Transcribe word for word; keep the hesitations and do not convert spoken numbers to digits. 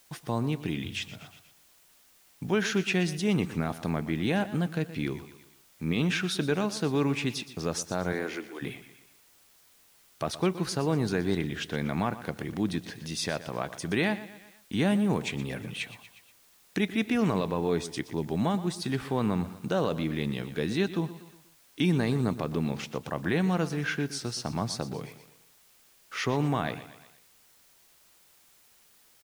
вполне прилично. Большую часть денег на автомобиль я накопил, меньшую собирался выручить за старые «Жигули». Поскольку в салоне заверили, что иномарка прибудет десятого октября, я не очень нервничал. Прикрепил на лобовое стекло бумагу с телефоном, дал объявление в газету и наивно подумал, что проблема разрешится сама собой. Шел май.